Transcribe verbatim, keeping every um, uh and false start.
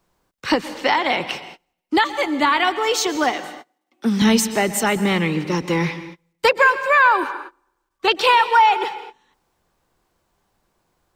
Pathetic. Nothing that ugly should live. Nice bedside manner you've got there. They broke through! They can't win!